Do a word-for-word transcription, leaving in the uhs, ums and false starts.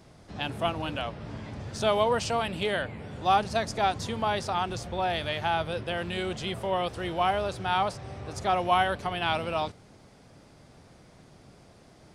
and front window. So what we're showing here, Logitech's got two mice on display. They have their new G four oh three wireless mouse that's got a wire coming out of it. I'll